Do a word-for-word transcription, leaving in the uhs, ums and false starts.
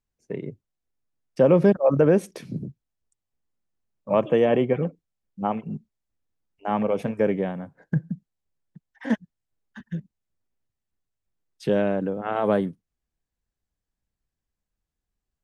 सही है। चलो फिर ऑल द बेस्ट। और तैयारी करो। नाम नाम रोशन करके आना। चलो हाँ भाई।